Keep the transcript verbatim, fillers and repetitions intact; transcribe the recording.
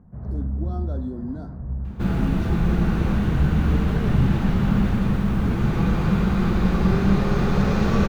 eggwanga lyonna